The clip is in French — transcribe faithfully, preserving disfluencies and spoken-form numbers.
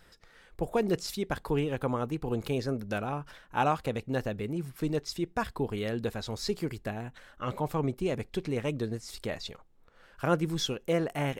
Pourquoi notifier par courrier recommandé pour une quinzaine de dollars alors qu'avec Nota Bene, vous pouvez notifier par courriel de façon sécuritaire en conformité avec toutes les règles de notification? Rendez-vous sur L R